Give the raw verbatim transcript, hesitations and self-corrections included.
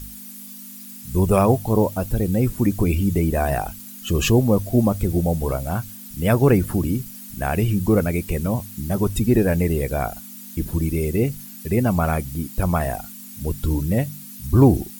Thutha wa gũkorwo atarĩ na iburi kwa ihinda iraya, cũcũ ũmwe kuma Kĩgumo Mũrang'a nĩagũra iburi na arĩhingũra na gĩkeno na gũtigĩrĩra nĩ rĩega. Iburi rĩrĩ rĩna marangi ta maya: mũtune, blue,